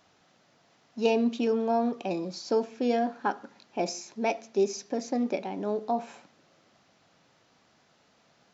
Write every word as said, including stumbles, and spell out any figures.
Yeng Pway Ngon and Sophia Hull has met this person that I know of